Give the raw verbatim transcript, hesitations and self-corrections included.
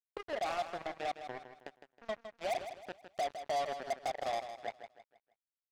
Beato nella fonte, non vi è spettatori della parrocchia,